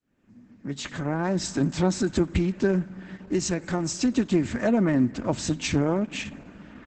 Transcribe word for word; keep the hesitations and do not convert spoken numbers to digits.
which Christ entrusted to Peter, is a constitutive element of the Church